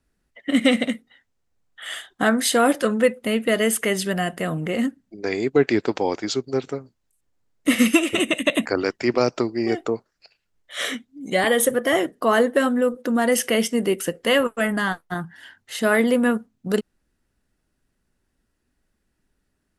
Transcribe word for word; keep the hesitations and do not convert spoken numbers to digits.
I am sure तुम भी इतने ही प्यारे स्केच बनाते होंगे। नहीं, बट ये तो बहुत ही सुंदर था। गलत ही बात हो गई है तो। यार ऐसे पता है कॉल पे हम लोग तुम्हारे स्केच नहीं देख सकते वरना श्योरली मैं